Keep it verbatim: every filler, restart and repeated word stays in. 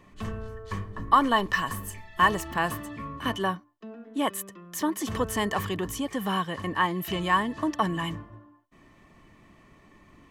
Online passt's. Alles passt. Adler. Jetzt zwanzig Prozent auf reduzierte Ware in allen Filialen und online.